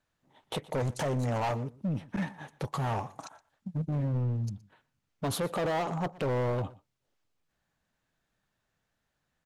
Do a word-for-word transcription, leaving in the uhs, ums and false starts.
結構痛い目を遭うとか、うん。まあ、それから、あと、